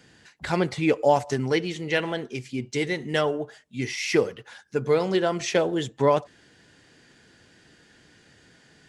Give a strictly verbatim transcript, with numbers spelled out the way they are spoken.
coming to you often. Ladies and gentlemen, if you didn't know, you should. The Brilliantly Dumb Show is brought